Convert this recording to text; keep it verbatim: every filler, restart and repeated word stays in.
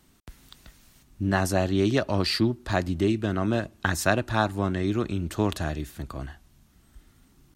نظریه آشوب پدیده‌ای به نام اثر پروانه‌ای رو اینطور تعریف میکنه: